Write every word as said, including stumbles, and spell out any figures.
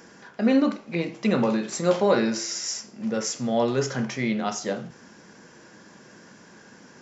I mean look okay think about it Singapore is the smallest country in ASEAN